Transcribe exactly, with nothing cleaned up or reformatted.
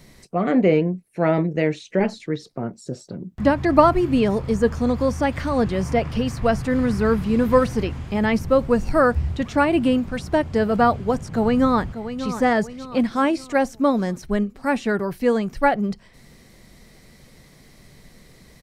responding from their stress response system. Doctor Bobby Beal is a clinical psychologist at Case Western Reserve University, and I spoke with her to try to gain perspective about what's going on. Going she on, says on, in high-stress moments when pressured or feeling threatened,